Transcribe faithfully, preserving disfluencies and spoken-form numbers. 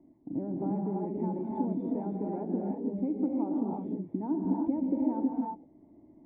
They're advising the county's two hundred thousand residents to take precautions not to get the tap